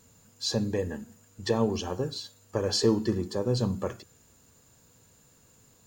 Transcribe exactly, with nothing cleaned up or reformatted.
Se'n venen ja usades per a ser utilitzades en partida.